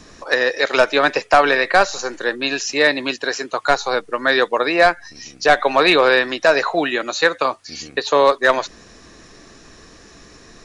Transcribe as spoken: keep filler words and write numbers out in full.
eh, relativamente estable de casos, entre mil cien y mil trescientos casos de promedio por día, uh-huh. ya como digo, de mitad de julio, ¿no es cierto? Uh-huh. Eso, digamos,